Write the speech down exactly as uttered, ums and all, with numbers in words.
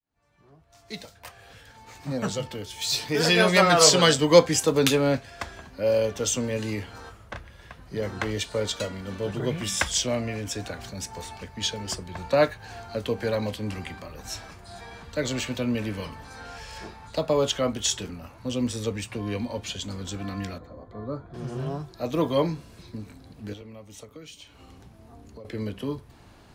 I tak. Nie no, żartuję oczywiście. Jeżeli umiemy trzymać długopis, to będziemy e, też umieli jakby jeść pałeczkami, no bo długopis trzymamy mniej więcej tak, w ten sposób. Jak piszemy sobie to tak, ale to opieramy o ten drugi palec. Tak, żebyśmy ten mieli wolny. Ta pałeczka ma być sztywna. Możemy sobie zrobić tu ją oprzeć nawet, żeby nam nie latała, prawda? Mhm. A drugą bierzemy na wysokość, łapiemy tu